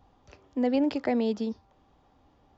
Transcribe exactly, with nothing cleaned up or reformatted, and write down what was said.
новинки комедий